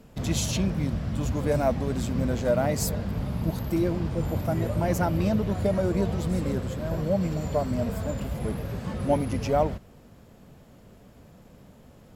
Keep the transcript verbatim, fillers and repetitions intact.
Distingue dos governadores de Minas Gerais por ter um comportamento mais ameno do que a maioria dos mineiros, né? Um homem muito ameno, sempre foi um homem de diálogo.